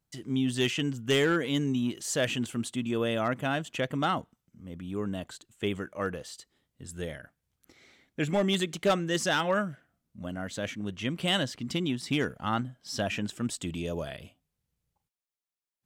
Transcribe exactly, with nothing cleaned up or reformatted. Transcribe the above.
musicians. They're in the Sessions from Studio A archives. Check them out. Maybe your next favorite artist is there. There's more music to come this hour when our session with Jim Canis continues here on Sessions from Studio A.